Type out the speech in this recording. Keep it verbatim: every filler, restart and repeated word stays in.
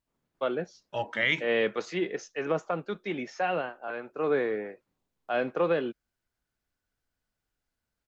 virtuales. Ok. Eh, pues sí, es, es bastante utilizada adentro de adentro del